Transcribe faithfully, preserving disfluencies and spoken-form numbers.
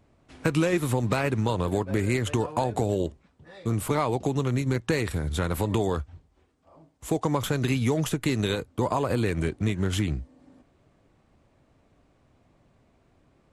Het leven van beide mannen wordt beheerst door alcohol. Hun vrouwen konden er niet meer tegen en zijn er vandoor. Fokke mag zijn drie jongste kinderen door alle ellende niet meer zien.